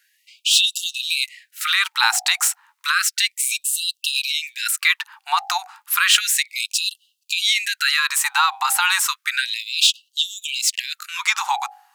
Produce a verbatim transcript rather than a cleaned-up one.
ಶೀಘ್ರದಲ್ಲಿ flare plastics, plastic zigzag carrying basket ಮತ್ತು Fresho signature ಕೈಯಿಂದ ತಯಾರಿಸಿದ ಬಸಳೆ ಸೊಪ್ಪಿನ ಲವಾಶ್ ಇವುಗಳ ಸ್ಟಾಕ್ ಮುಗಿದು ಹೋಗುತ್ತದೆ.